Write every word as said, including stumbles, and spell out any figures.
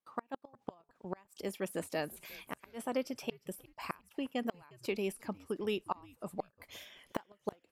incredible book, Rest is Resistance. And I decided to take this past weekend, the last two days, completely off of work. That looked like